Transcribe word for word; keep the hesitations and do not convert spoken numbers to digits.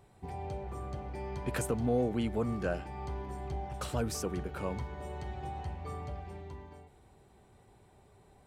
Because the more we wonder, the closer we become.